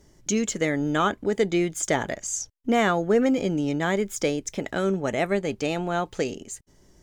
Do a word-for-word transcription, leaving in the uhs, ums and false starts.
due to their not with a dude status. Now, women in the United States can own whatever they damn well please.